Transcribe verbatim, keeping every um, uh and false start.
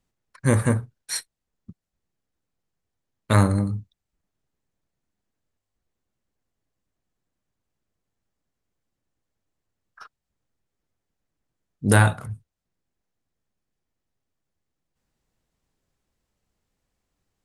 Ờ, dạ.